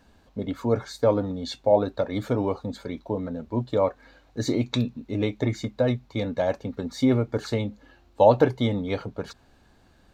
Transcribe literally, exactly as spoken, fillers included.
met die voorgestelde munisipale tariefverhogings vir die komende boekjaar, is elektrisiteit teen dertien komma sewe persent, water teen nege persent.